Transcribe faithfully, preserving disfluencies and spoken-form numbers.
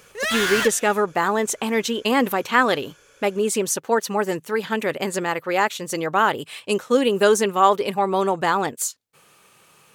You rediscover balance, energy, and vitality. Magnesium supports more than three hundred enzymatic reactions in your body, including those involved in hormonal balance.